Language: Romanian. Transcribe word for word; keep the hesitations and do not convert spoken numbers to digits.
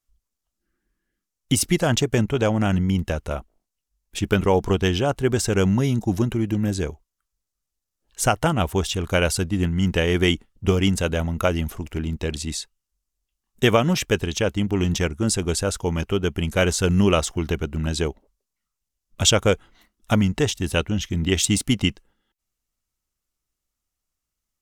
Ispita începe întotdeauna în mintea ta și pentru a o proteja trebuie să rămâi în cuvântul lui Dumnezeu. Satan a fost cel care a sădit în mintea Evei dorința de a mânca din fructul interzis. Eva nu-și petrecea timpul încercând să găsească o metodă prin care să nu-L asculte pe Dumnezeu. Așa că amintește-ți atunci când ești ispitit